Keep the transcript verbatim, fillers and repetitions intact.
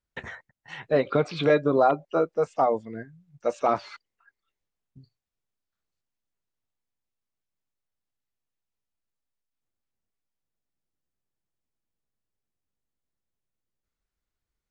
É, enquanto estiver do lado, tá, tá salvo, né? Tá safo.